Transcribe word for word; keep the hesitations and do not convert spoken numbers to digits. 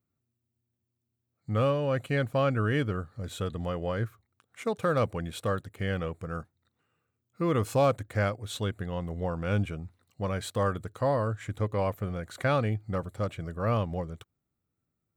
"No, I can't find her either," I said to my wife. "She'll turn up when you start the can opener." Who would have thought the cat was sleeping on the warm engine? When I started the car, she took off for the next county, never touching the ground more than